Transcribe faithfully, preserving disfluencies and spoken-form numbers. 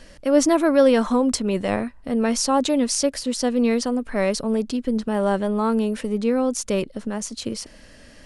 It was never really a home to me there, and my sojourn of six or seven years on the prairies only deepened my love and longing for the dear old state of Massachusetts.